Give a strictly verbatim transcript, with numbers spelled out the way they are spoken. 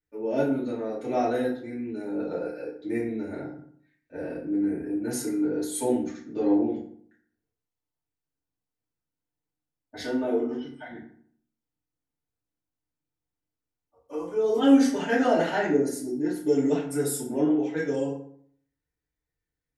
هو قال له ده أنا طلع عليّا اتنين اتنين آآ من الناس ال السُمْر ضربوني. عشان ما يقولوش الحقيقة. هو والله مش محرجة ولا حاجة، بس بالنسبة لواحد زي السُمْران مُحرجة آه.